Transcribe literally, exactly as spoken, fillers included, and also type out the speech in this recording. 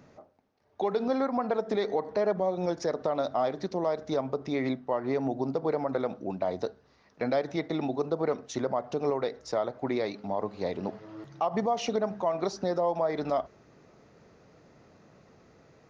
കൊടുങ്ങല്ലൂർ മണ്ഡലത്തിലെ ഒട്ടേറെ ഭാഗങ്ങൾ ചേർത്താണ് ആയിരത്തി തൊള്ളായിരത്തി അമ്പത്തി ഏഴിൽ പഴയ മുകുന്ദപുരം മണ്ഡലം ഉണ്ടായത്. രണ്ടായിരത്തി എട്ടിൽ മുകുന്ദപുരം ചില മാറ്റങ്ങളോടെ ചാലക്കുടിയായി മാറുകയായിരുന്നു. അഭിഭാഷകനും കോൺഗ്രസ് നേതാവുമായിരുന്ന